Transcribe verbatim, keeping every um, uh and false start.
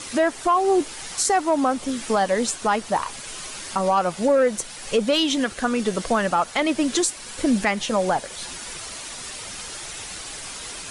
There followed several monthly letters like that. A lot of words, evasion of coming to the point about anything, just conventional letters.